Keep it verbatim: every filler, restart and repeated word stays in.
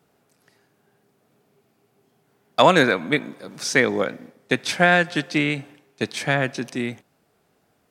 I want to make, say a word. The tragedy, the tragedy